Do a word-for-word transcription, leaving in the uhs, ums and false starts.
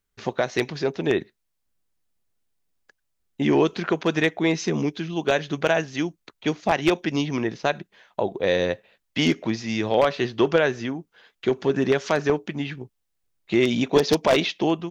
focar cem por cento nele. E outro que eu poderia conhecer muitos lugares do Brasil, que eu faria alpinismo nele, sabe? Al- é, picos e rochas do Brasil que eu poderia fazer alpinismo. Porque ir conhecer o país todo